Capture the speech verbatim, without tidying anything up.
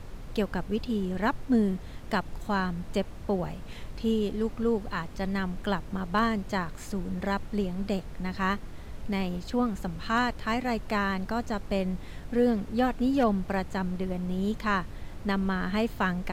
เกี่ยวกับวิธีรับมือกับความเจ็บป่วยที่ลูกๆอาจจะนำกลับมาบ้านจากศูนย์รับเลี้ยงเด็กนะคะในช่วงสัมภาษณ์ท้ายรายการก็จะเป็นเรื่องยอดนิยมประจำเดือนนี้ค่ะนำมาให้ฟังกัน